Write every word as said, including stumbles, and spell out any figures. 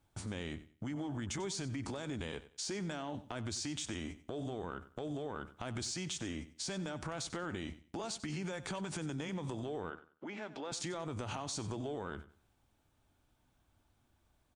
made. We will rejoice and be glad in it. Save now, I beseech thee, O Lord, O Lord, I beseech thee, send now prosperity. Blessed be he that cometh in the name of the Lord. We have blessed you out of the house of the Lord.